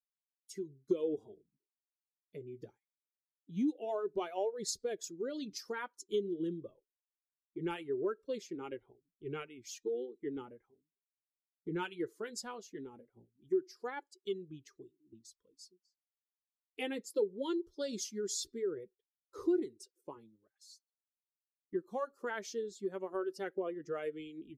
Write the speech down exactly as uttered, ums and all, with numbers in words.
to go home and you die. You are, by all respects, really trapped in limbo. You're not at your workplace, you're not at home. You're not at your school, you're not at home. You're not at your friend's house, you're not at home. You're trapped in between these places. And it's the one place your spirit couldn't find rest. Your car crashes, you have a heart attack while you're driving, you